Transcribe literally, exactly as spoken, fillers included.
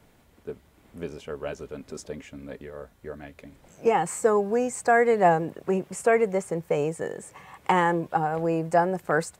the visitor-resident distinction that you're you're making. Yes, so we started um, we started this in phases, and uh, we've done the first